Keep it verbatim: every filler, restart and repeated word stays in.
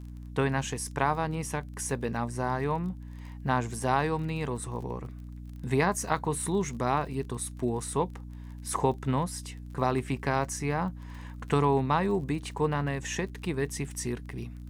To je naše správanie sa k sebe navzájom, náš vzájomný rozhovor. Viac ako služba je to spôsob, schopnosť, kvalifikácia, ktorou majú byť konané všetky veci v cirkvi.